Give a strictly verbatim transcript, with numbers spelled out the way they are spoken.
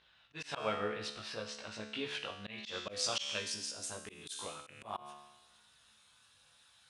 This, however, is possessed as a gift of nature by such places as have been described above.